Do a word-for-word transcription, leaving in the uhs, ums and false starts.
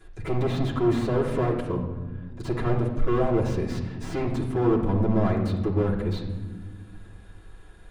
The conditions grew so frightful that a kind of paralysis seemed to fall upon the minds of the workers.